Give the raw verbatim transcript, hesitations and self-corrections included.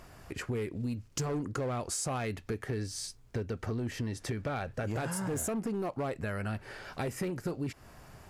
which we we don't go outside because the the pollution is too bad. That yeah. that's there's something not right there, and I I think that we